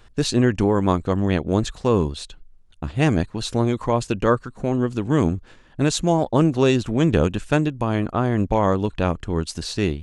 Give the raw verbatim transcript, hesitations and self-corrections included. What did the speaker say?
This inner door Montgomery at once closed. A hammock was slung across the darker corner of the room, and a small unglazed window defended by an iron bar looked out towards the sea.